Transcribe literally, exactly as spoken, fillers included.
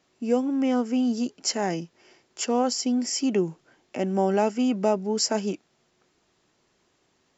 Yong Melvin Yik Chye Choor Singh Sidhu and Moulavi Babu Sahib